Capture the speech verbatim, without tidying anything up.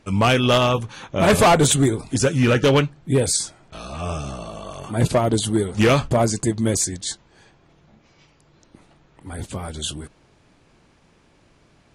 My love. Uh, My Father's Will. Is that, you like that one? Yes. Ah. My Father's Will. Yeah. Positive message. My Father's Will.